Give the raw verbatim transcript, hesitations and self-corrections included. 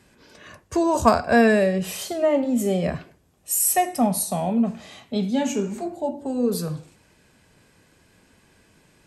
Pour euh, finaliser cet ensemble, eh bien, je vous propose